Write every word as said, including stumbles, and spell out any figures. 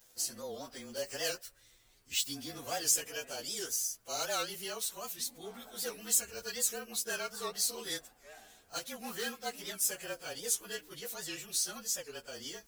assinou ontem um decreto extinguindo várias secretarias para aliviar os cofres públicos e algumas secretarias que eram consideradas obsoletas. Aqui o governo está criando secretarias quando ele podia fazer junção de secretaria